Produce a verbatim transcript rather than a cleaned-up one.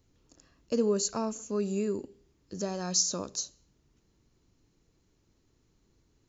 It was all for you that I thought.